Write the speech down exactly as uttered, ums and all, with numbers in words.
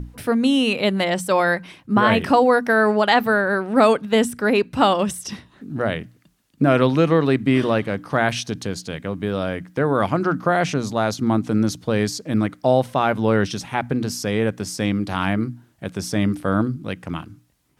for me in this, or my right. coworker, whatever, wrote this great post. Right. No, it'll literally be like a crash statistic. It'll be like, there were one hundred crashes last month in this place, and like all five lawyers just happened to say it at the same time at the same firm. Like, come on.